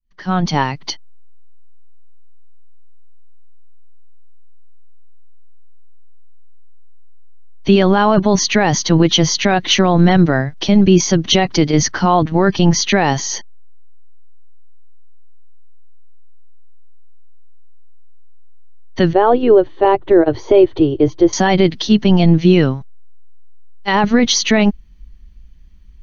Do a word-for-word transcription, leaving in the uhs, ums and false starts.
contact, the allowable stress to which a structural member can be subjected is called working stress. The value of factor of safety is decided keeping in view average strength,